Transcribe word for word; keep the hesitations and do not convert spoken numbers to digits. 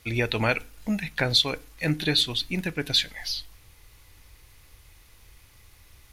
solía tomar un descanso entre sus interpretaciones.